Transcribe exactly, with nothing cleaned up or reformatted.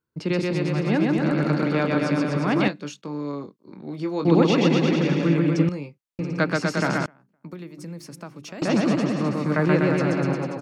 Интересный момент, на который я обратила внимание, то, что у его дочери были введены, как сестра, были введены в состав участников в феврале.